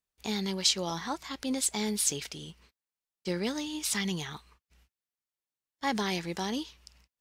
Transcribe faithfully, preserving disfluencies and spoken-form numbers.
And I wish you all health, happiness, and safety. Dear Really signing out. Bye-bye, everybody.